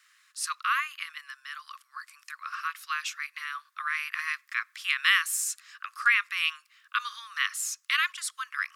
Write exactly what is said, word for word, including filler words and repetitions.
So I am in the middle of working through a hot flash right now, all right? I have got P M S, I'm cramping, I'm a whole mess, and I'm just wondering,